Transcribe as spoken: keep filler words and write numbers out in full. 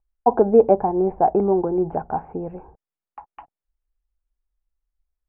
ok dhi e kanisa iluongo ni jakafiri.